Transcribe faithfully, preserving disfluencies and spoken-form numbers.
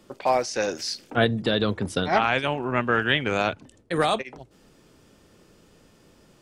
Pause says. I, I don't consent. I don't remember agreeing to that. Hey, Rob?